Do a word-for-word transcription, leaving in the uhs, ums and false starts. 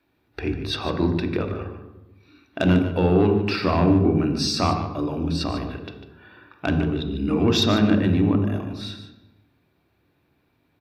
Pigs huddled together, and an old drow woman sat alongside it, and there was no sign of anyone else.